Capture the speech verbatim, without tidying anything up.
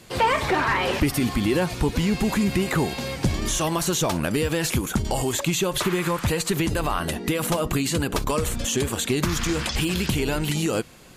Bestil billetter på biobooking punktum d k. Sommersæsonen er ved at være slut, og hos Skishop skal vi have gjort plads til vintervarerne. Derfor er priserne på golf, surf og skateudstyr hele kælderen lige op.